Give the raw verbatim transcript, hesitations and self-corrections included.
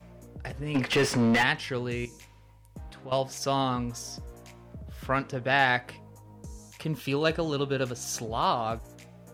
I think just naturally, twelve songs, front to back, can feel like a little bit of a slog.